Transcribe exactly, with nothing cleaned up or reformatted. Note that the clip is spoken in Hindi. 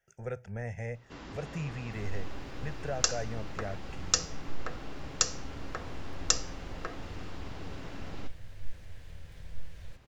व्रत में है व्रती वीरे है, निद्रा का यों त्याग किए।